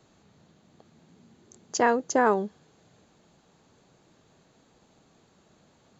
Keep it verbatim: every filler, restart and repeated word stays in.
чаучау